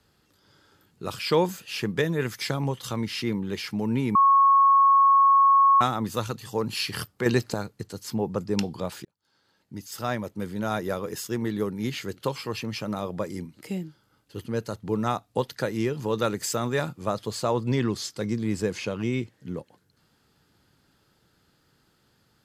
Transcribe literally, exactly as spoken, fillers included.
לחשוב שבין אלף תשע מאות וחמישים ל-שמונים המזרח התיכון שכפל את עצמו בדמוגרפיה. מצרים, את מבינה, היה עשרים מיליון איש, ותוך שלושים שנה ארבעים. כן. זאת אומרת, את בונה עוד קהיר ועוד אלכסנדריה, ואת עושה עוד נילוס. תגיד לי, זה אפשרי? לא.